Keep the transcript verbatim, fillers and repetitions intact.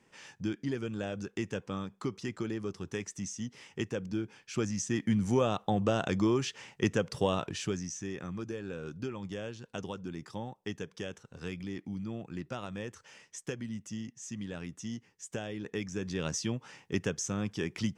de Eleven Labs. Étape un, copiez-collez votre texte ici. Étape deux, choisissez une voix en bas à gauche. Étape trois, choisissez un modèle de langage à droite de l'écran. Étape quatre, réglez ou non les paramètres. Stability, Similarity, Style, Exagération. Étape cinq, cliquez